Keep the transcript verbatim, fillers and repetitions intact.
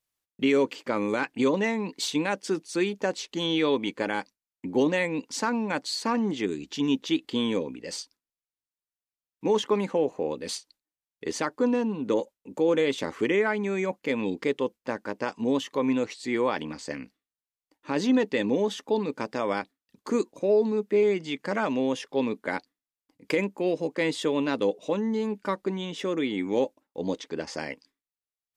利用期間はよねんしがつついたち金曜日からごねんさんがつさんじゅういちにち金曜日です。申し込み方法です。昨年度、高齢者ふれあい入浴券を受け取った方、申し込みの必要はありません。初めて申し込む方は、区ホームページから申し込むか、健康保険証など本人確認書類をお持ちください。